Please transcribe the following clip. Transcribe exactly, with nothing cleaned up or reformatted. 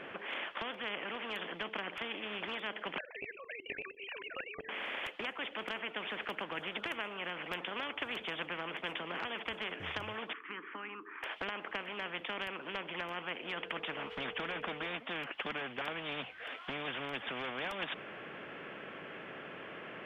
Chodzę również do pracy i nierzadko jakoś potrafię to wszystko pogodzić. Bywam nieraz zmęczona, oczywiście, że bywam zmęczona, ale wtedy w samolubstwie swoim lampka wina wieczorem, nogi na ławę i odpoczywam. Niektóre kobiety, które dawniej nie uzmysłowiały